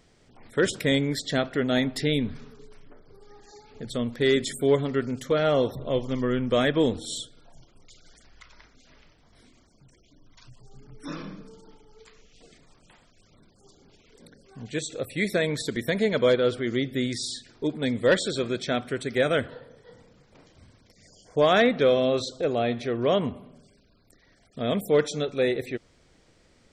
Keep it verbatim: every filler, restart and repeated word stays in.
First Kings chapter nineteen. It's on page four hundred twelve of the Maroon Bibles. Just a few things to be thinking about as we read these opening verses of the chapter together. Why does Elijah run? Now, unfortunately, if you're